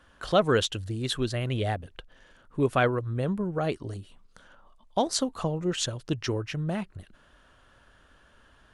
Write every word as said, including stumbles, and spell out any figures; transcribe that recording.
Cleverest of these was Annie Abbott, who, if I remember rightly, also called herself the Georgia Magnet.